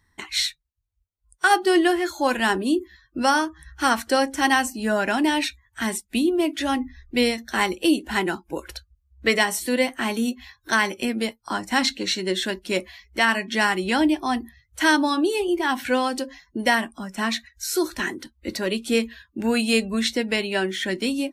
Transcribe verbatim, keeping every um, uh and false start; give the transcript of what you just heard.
عبدالله خرمی و هفتاد تن از یارانش از بیم جان به قلعه پناه برد. به دستور علی قلعه به آتش کشیده شد که در جریان آن تمامی این افراد در آتش سوختند، به طوری که بوی گوشت بریان شده